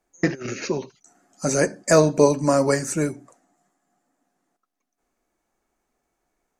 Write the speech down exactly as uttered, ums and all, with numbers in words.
a little as I elbowed my way through.